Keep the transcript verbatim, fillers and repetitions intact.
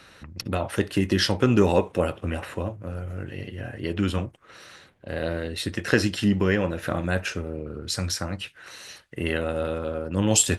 Bah, en fait, qui a été championne d'Europe pour la première fois, euh, les- il y a, il y a deux ans. Euh, c'était très équilibré. On a fait un match euh, cinq cinq. Et euh, non, non, c'était